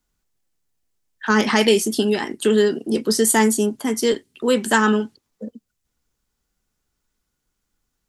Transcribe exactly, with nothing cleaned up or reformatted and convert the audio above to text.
还还得是挺远，就是也不是三星，它这我也不知道他们